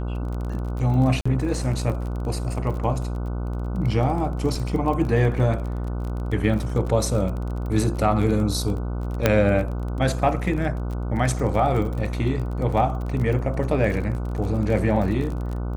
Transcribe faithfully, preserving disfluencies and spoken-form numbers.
Então, eu achei bem interessante essa, essa proposta. Já trouxe aqui uma nova ideia para evento que eu possa visitar no Rio Grande do Sul. É, mas claro que, né, o mais provável é que eu vá primeiro para Porto Alegre, né? Pousando de avião ali,